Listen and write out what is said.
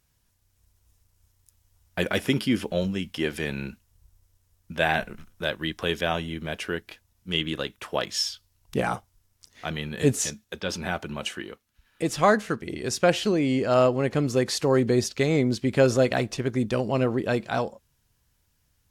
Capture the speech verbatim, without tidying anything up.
I, I think you've only given that that replay value metric maybe like twice. Yeah. I mean, it, it's, it, it doesn't happen much for you. It's hard for me, especially uh, when it comes like story-based games, because like I typically don't want to re- like I'll